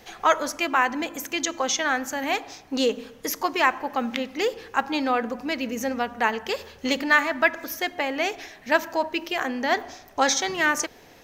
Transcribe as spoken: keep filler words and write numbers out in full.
और उसके बाद में इसके जो क्वेश्चन आंसर है ये इसको भी आपको कम्प्लीटली अपनी नोटबुक में रिवीजन वर्क डाल के लिखना है। बट उससे पहले रफ कॉपी के अंदर क्वेश्चन यहाँ से